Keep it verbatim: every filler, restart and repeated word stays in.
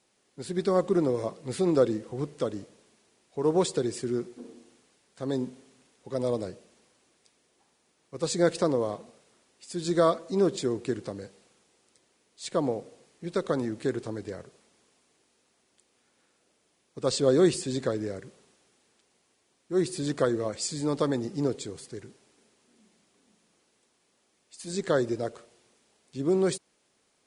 盗人が来るのは盗んだりほふったり滅ぼしたりするために他ならない。私が来たのは羊が命を受けるため、しかも豊かに受けるためである。私は良い羊飼いである。良い羊飼いは羊のために命を捨てる。羊飼いでなく自分の